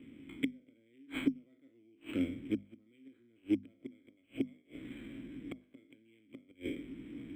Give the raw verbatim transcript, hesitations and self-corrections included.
robusta, les mamelles inesgotables de les quals els pertanyien per dret.